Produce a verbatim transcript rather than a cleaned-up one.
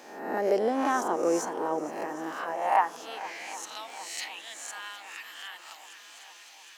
มันเป็นเรื่องยากสำหรับบริษัทเราเหมือนกันนะคะในการที่